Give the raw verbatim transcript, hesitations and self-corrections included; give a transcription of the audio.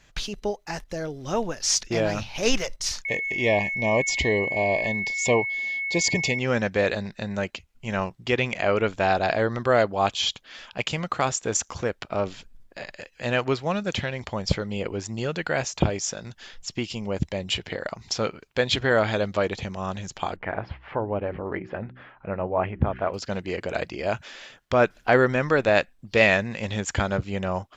people at their lowest, yeah. and I hate it. it. Yeah, no, it's true. Uh, and so just continuing a bit and, and like, you know, getting out of that, I, I remember I watched, I came across this clip of, and it was one of the turning points for me. It was Neil deGrasse Tyson speaking with Ben Shapiro. So Ben Shapiro had invited him on his podcast for whatever reason. I don't know why he thought that was going to be a good idea. But I remember that Ben, in his kind of, you know,